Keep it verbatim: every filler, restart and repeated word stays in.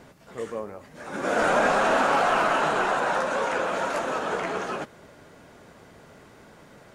Pro bono.